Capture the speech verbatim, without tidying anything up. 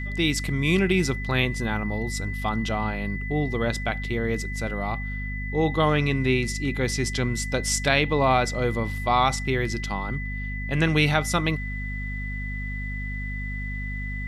these communities of plants and animals and fungi and all the rest, bacteria, et cetera, all growing in these ecosystems that stabilize over vast periods of time. And then we have something